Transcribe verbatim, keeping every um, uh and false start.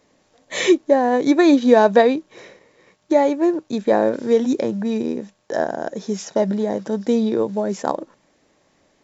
ya even if you are very ya even if you are really angry with uh his family I don't think you will voice out